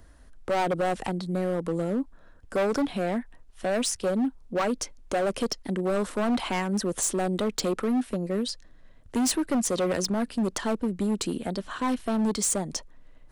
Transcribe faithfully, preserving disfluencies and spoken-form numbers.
broad above and narrow below, golden hair, fair skin, white, delicate, and well-formed hands with slender, tapering fingers. These were considered as marking the type of beauty and of high family descent.